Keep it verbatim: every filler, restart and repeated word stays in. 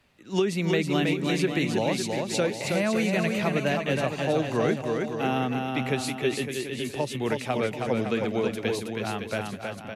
Losing Meg Lanning is a big loss. So how are you going to cover that as a whole group? Um, because it's, it's impossible to cover probably the world's best um, batsman.